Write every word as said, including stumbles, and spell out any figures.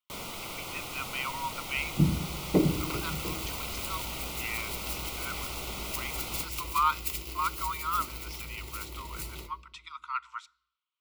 did the mayoral debate. Remember that two weeks ago? Yeah, that was great. There's just a lot, a lot going on in the city of Bristol, and there's one particular controversy.